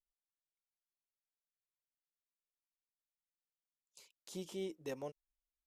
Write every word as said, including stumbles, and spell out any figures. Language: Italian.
Kiki Demon